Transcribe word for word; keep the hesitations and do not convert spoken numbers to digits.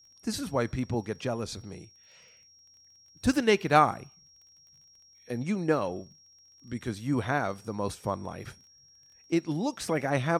this is why people get jealous of me. To the naked eye, and you know, because you have the most fun life, it looks like I have